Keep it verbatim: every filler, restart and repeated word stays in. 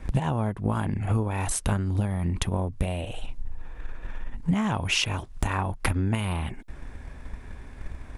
Thou art one who hast unlearned to obey. Now shalt thou command.